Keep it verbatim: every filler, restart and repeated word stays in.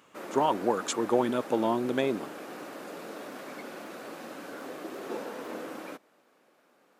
Strong works were going up along the mainland.